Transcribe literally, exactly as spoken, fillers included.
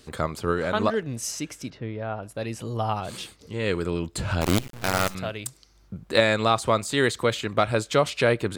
come through. And one hundred sixty-two la- yards. That is large. Yeah, with a little tutty. Um, tutty. And last one, serious question, but has Josh Jacobs